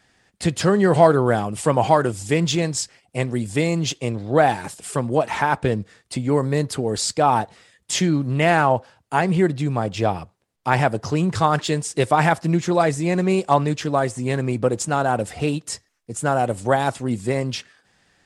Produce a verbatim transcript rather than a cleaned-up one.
to turn your heart around from a heart of vengeance and revenge and wrath from what happened to your mentor, Scott, to now I'm here to do my job. I have a clean conscience. If I have to neutralize the enemy, I'll neutralize the enemy, but it's not out of hate. It's not out of wrath, revenge.